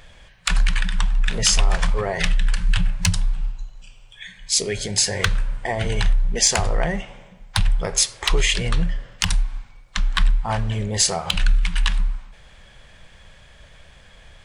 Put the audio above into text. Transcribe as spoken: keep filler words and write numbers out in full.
missile array. So we can say a missile array. Let's push in our new missile.